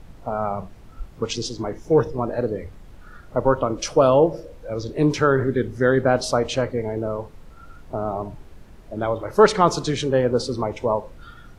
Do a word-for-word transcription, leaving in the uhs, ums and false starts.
uh, which this is my fourth one editing. I've worked on twelve. I was an intern who did very bad site checking, I know. Um, and that was my first Constitution Day, and this is my twelfth.